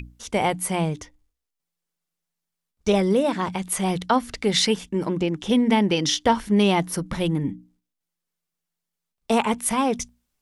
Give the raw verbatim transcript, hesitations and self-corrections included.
Geschichte erzählt. Der Lehrer erzählt oft Geschichten, um den Kindern den Stoff näher zu bringen. Er erzählt